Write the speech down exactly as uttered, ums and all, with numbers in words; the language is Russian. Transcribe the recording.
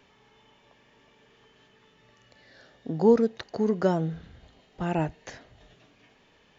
город курган парад